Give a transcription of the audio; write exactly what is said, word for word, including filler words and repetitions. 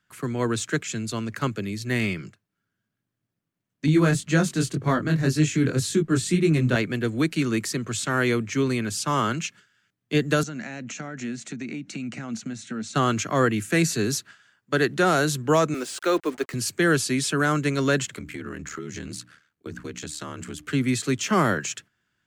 for more restrictions on the companies named. The U S Justice Department has issued a superseding indictment of WikiLeaks impresario Julian Assange. It doesn't add charges to the eighteen counts Mister Assange already faces, but it does broaden the scope of the conspiracy surrounding alleged computer intrusions with which Assange was previously charged.